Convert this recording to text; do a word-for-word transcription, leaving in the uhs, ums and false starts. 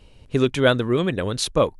He looked around the room and no one spoke.